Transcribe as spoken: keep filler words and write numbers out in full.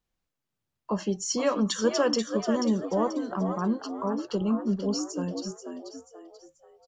Offizier und Ritter dekorieren den Orden am Band auf der linken Brustseite.